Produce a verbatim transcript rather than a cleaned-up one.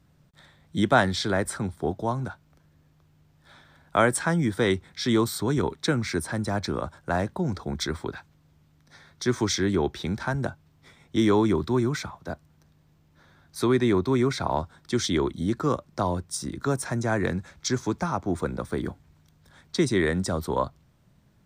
一半是来蹭佛光的，而参与费是由所有正式参加者来共同支付的。支付时有平摊的，也有有多有少的。所谓的有多有少，就是有一个到几个参加人支付大部分的费用，这些人叫做